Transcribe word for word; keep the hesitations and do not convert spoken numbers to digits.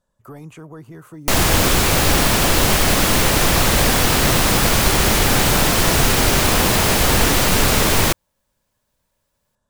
Granger, we're here for you.